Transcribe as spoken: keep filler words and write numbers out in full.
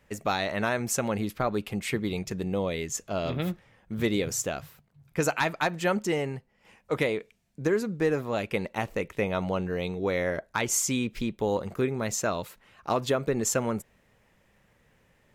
by it, and I'm someone who's probably contributing to the noise of mm-hmm. video stuff. Because I've I've jumped in. Okay, there's a bit of like an ethic thing I'm wondering where I see people, including myself, I'll jump into someone's